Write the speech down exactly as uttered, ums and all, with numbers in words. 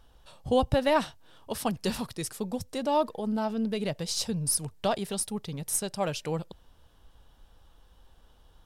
H P V, og fant det faktisk for godt i dag å nevne begrepet kjønnsvorter fra Stortingets talerstol.